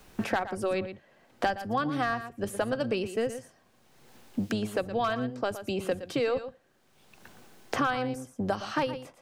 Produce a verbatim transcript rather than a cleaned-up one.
trapezoid, that's one half the sum of the bases, b sub one plus b sub two, times the height